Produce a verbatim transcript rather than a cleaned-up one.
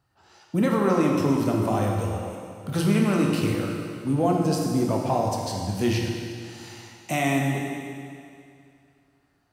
We never really improved on viability because we didn't really care. We wanted this to be about politics and division. And